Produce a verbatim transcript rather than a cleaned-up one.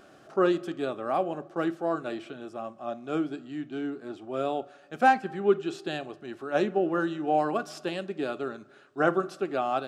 pray together. I want to pray for our nation, as I'm, I know that you do as well. In fact, if you would just stand with me. If you're able where you are, let's stand together in reverence to God.